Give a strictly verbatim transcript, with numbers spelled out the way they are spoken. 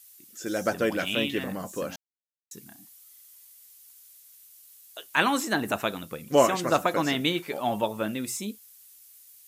C'est la bataille c'est moyen, de la fin qui est vraiment poche. C'est... Allons-y dans les affaires qu'on n'a pas aimées. Ouais, si on a des affaires qu'on a aimées, on va revenir aussi.